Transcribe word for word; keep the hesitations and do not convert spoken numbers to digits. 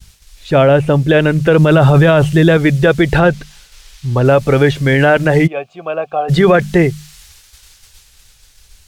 शाळा संपल्यानंतर मला हव्या असलेल्या विद्यापीठात मला प्रवेश मिळणार नाही याची मला काळजी वाटते.